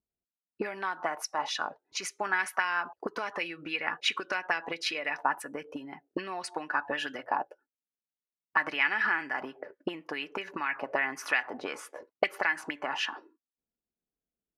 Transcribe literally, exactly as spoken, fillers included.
You're not that special. Și spun asta cu toată iubirea și cu toată aprecierea față de tine. Nu o spun ca pe judecată. Adriana Handaric, Intuitive Marketer and Strategist, îți transmite așa.